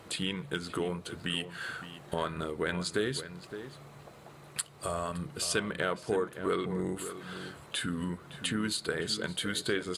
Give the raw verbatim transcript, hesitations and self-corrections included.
fourteen is going to be on uh, Wednesdays. Um, Sim Airport will move to Tuesdays, and Tuesdays is